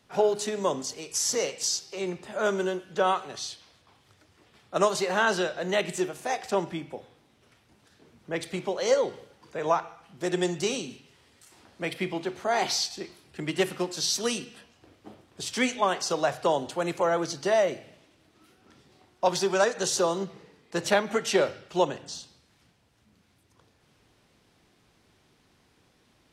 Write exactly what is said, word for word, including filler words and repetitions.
whole two months, it sits in permanent darkness. And obviously it has a, a negative effect on people. It makes people ill. They lack vitamin D. It makes people depressed. It can be difficult to sleep. The street lights are left on twenty-four hours a day. Obviously without the sun, the temperature plummets.